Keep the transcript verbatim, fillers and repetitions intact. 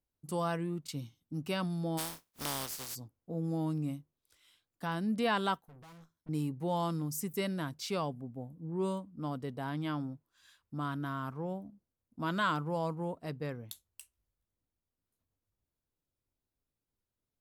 ntụgharị uche nke mmụọ n'ọzụzụ onwe onye ka ndị Alakụba na-ebu ọnụ site na chi ọbụbọ ruo n'ọdịda anyanwụ ma na-arụ ma na-arụ ọrụ ebere.